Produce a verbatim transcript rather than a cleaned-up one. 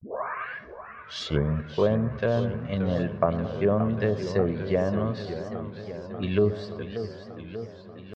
Se encuentran en el Panteón de Sevillanos Ilustres.